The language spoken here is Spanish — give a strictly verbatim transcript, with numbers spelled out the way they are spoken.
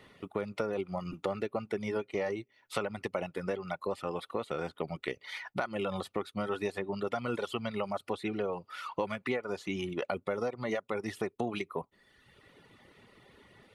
cuenta del montón de contenido que hay solamente para entender una cosa o dos cosas. Es como que dámelo en los próximos diez segundos, dame el resumen lo más posible o, o me pierdes, y al perderme ya perdiste público.